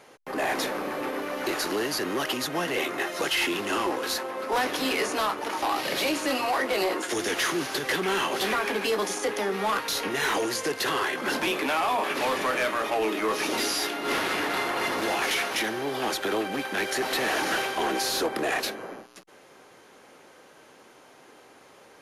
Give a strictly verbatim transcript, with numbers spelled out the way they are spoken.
Nat, it's Liz and Lucky's wedding, but she knows. Lucky is not the father. Jason Morgan is. For the truth to come out. I'm not going to be able to sit there and watch. Now is the time. Speak now, or forever hold your peace. Watch General Hospital weeknights at ten on SoapNet.